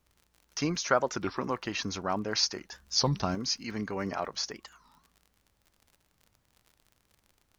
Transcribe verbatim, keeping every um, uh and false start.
Teams travel to different locations around their state, sometimes even going out of state.